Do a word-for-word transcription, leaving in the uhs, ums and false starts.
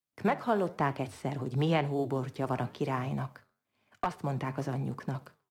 Meghallották egyszer, hogy milyen hóbortja van a királynak. Azt mondták az anyjuknak: